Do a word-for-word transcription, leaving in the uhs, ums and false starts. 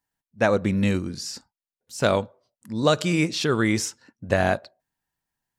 that would be news. So lucky Charisse that